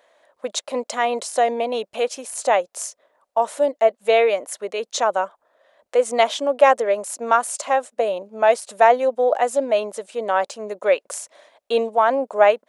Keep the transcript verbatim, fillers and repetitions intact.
which contained so many petty states, often at variance with each other. These national gatherings must have been most valuable as a means of uniting the Greeks in one great